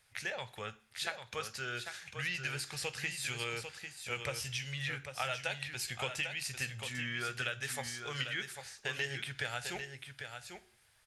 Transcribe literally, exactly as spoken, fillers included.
clair quoi. Chaque clair, poste, euh, chaque poste, lui il devait se concentrer sur, se concentrer sur euh, passer du milieu euh, à l'attaque, parce que quand t'es lui c'était du, de la défense au milieu, les récupérations.